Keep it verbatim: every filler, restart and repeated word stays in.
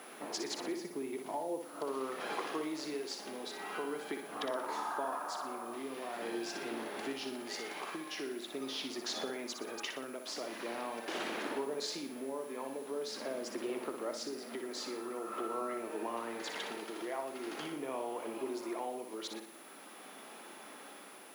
It's, it's basically all of her craziest, most horrific, dark thoughts being realized in visions of creatures, things she's experienced but have turned upside down. We're going to see more of the Almaverse as the game progresses. You're going to see a real blurring of lines between the reality that you know and what is the Almaverse.